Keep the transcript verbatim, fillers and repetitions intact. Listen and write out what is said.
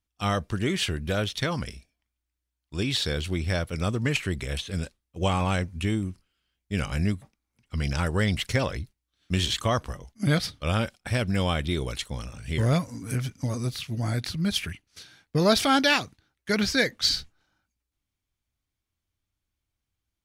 our producer does tell me, Lee says we have another mystery guest. And while I do, you know, I knew, I mean, I arranged Kelly, Missus Carpro. Yes. But I have no idea what's going on here. Well, if, well, that's why it's a mystery. But let's find out. Go to six.